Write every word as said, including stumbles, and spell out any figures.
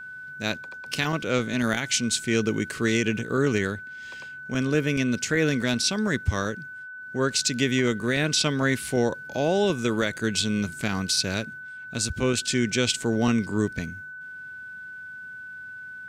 that count of interactions field that we created earlier, when living in the trailing grand summary part, works to give you a grand summary for all of the records in the found set, as opposed to just for one grouping.